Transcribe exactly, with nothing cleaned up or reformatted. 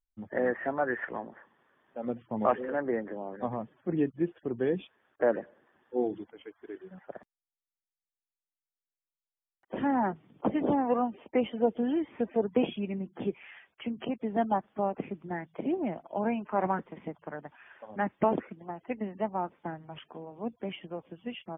E, Səməd İslamov. Səməd İslamov. Aslindən birinci müavin. Aha, sıfır yeddi sıfır beş. Bəli. Oldu, təşəkkür edirəm. Hə, siz onu vurun beş yüz otuz üç sıfır beş iyirmi iki. Çünki bizdə mətbuat xidməti, oraya informasiya sektorudur. Mətbuat xidməti bizdə vazifənin məşğul olur. beş yüz otuz üç